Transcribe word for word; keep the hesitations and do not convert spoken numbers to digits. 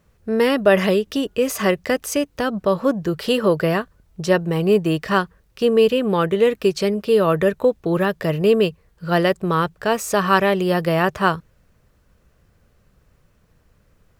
मैं बढ़ई की इस हरकत से तब बहुत दुखी हो गया जब मैंने देखा कि मेरे मॉड्यूलर किचन के ऑर्डर को पूरा करने में गलत माप का सहारा लिया गया था।